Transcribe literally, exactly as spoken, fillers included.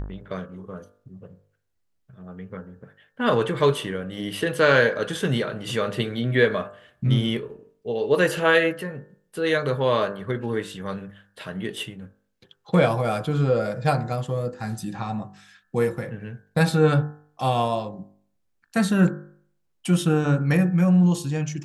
明白，明白，明白。啊，明白明白。那我就好奇了，你现在呃，就是你你喜欢听音乐嘛？嗯，你我我在猜，这样这样的话，你会不会喜欢弹乐器呢？会啊会啊，就是像你刚刚说的弹吉他嘛，我也会，嗯哼，但是呃，但是就是没没有那么多时间去。